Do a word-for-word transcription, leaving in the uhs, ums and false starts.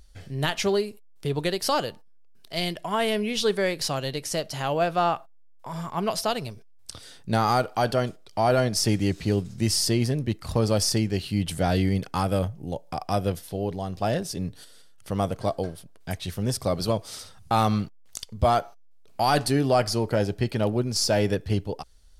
naturally, people get excited. And I am usually very excited, except, however, I'm not starting him. No, I, I don't I don't see the appeal this season because I see the huge value in other other forward line players in from other club, or actually from this club as well. Um, but I do like Zorko as a pick, and I wouldn't say that people